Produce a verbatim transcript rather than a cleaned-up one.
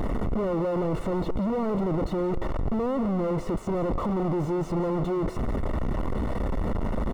Well, well, my friend, you are at liberty. Lord knows it's not a common disease among dukes.